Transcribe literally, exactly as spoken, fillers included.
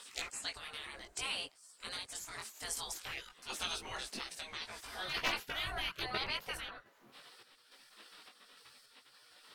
it's like going out on a date, and then it just sort of fizzles out. I thought it was more just texting back and forth. Like, I find that, and maybe because I'm